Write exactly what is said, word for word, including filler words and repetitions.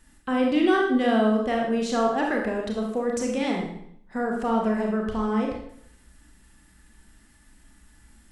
"I do not know that we shall ever go to the forts again," her father had replied.